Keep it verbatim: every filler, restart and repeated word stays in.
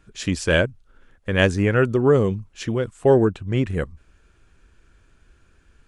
she said, and as he entered the room, she went forward to meet him.